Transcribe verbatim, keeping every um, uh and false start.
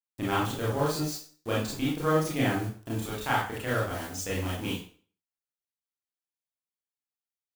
They mounted their horses, went to beat the roads again, and to attack the caravans they might meet.